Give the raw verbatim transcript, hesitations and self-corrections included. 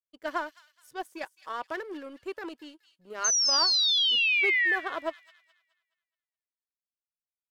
एकः स्वस्य आपणं लुण्ठितमिति ज्ञात्वा उद्विग्नः अभवत्।